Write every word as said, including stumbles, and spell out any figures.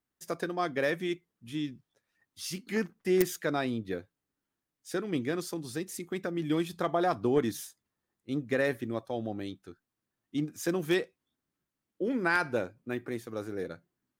está tendo uma greve de gigantesca na Índia. Se eu não me engano, são duzentos e cinquenta milhões de trabalhadores em greve no atual momento. E você não vê um nada na imprensa brasileira.